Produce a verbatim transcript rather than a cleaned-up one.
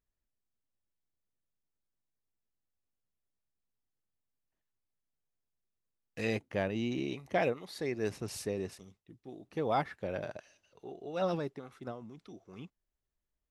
É, cara, e, cara, eu não sei dessa série, assim. Tipo, o que eu acho, cara, ou, ou ela vai ter um final muito ruim,